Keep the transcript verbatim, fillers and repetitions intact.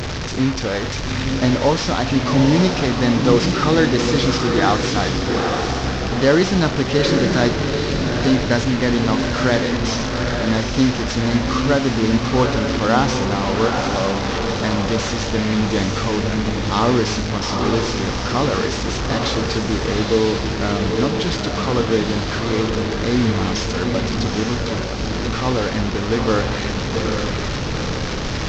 into it, and also I can communicate then those color decisions to the outside world. There is an application that I think doesn't get enough credit, and I think it's incredibly important for us in our workflow, and this is the media encoding. Our responsibility of colorists is actually to be able um, not just to color grade and create a master, but to be able to color and deliver the